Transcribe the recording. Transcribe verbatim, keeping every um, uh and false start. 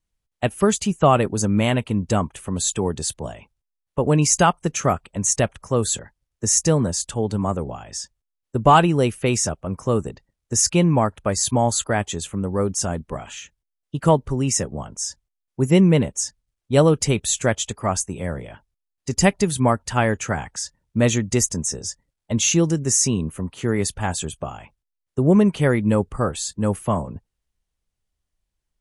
At first he thought it was a mannequin dumped from a store display. But when he stopped the truck and stepped closer, the stillness told him otherwise. The body lay face-up, unclothed, the skin marked by small scratches from the roadside brush. He called police at once. Within minutes, yellow tape stretched across the area. Detectives marked tire tracks, measured distances, and shielded the scene from curious passers-by. The woman carried no purse, no phone,